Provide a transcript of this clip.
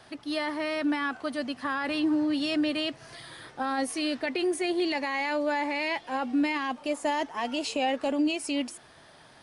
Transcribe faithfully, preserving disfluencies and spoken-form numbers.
किया है। मैं आपको जो दिखा रही हूँ ये मेरे आ, सी कटिंग से ही लगाया हुआ है। अब मैं आपके साथ आगे शेयर करूँगी सीड्स।